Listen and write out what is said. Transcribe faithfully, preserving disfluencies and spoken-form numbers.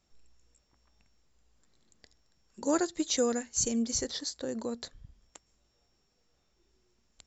город печора семьдесят шестой год